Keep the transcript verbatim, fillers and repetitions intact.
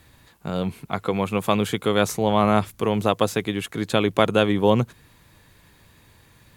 Um, ako možno fanúšikovia Slovana v prvom zápase, keď už kričali Pardaví von.